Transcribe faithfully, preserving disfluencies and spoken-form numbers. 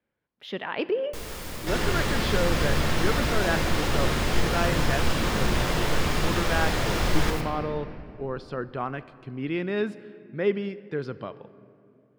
Should I be? Let the record show that you ever started asking yourself, should I invest in a quarterback or supermodel or sardonic comedian is? Maybe there's a bubble.